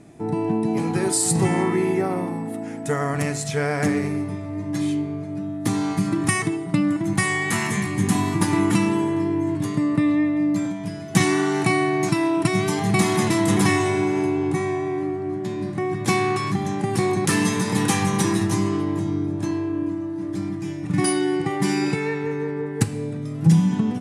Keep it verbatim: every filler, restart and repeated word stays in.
In this story of Darnay's change,